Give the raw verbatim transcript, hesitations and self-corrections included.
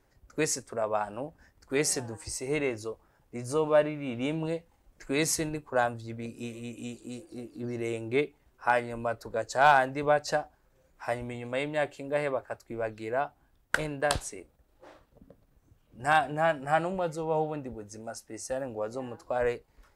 twese turi abantu twese dufise iherezo rizoba riri rimwe twese ni kuramvya ibirenge hanyuma tugaca handi baca hanyuma inyuma y'imyaka ingahe bakatwibagira and that's it. nta nta nta numwe azobaho ubundi buzima special ngo bazomutware